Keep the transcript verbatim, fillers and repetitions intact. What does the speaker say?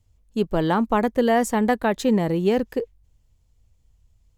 இப்பல்லாம் படத்துல சண்ட காட்சி நெறைய இருக்கு.